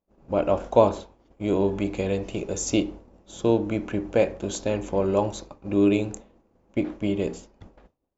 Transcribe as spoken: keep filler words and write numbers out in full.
but of course you will be guaranteed A seat so be prepared to stand for longs during peak periods